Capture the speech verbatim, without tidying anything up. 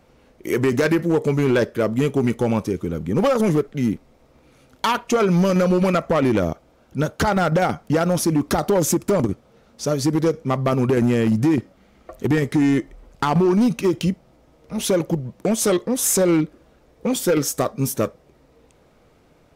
Et bien, regardez pour combien de likes, combien de commentaires que là. Nous passons, je vais te dire. Actuellement, dans le moment où on a parlé là, dans le Canada, il a annoncé le quatorze septembre. Ça, c'est peut-être ma bonne dernière idée. Eh bien, que Harmonic équipe, on seul coup, on seul, on seul, on seul stat, un stat.